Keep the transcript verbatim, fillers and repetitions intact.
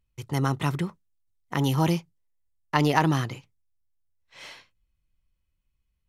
Teď nemám pravdu? Ani hory, ani armády.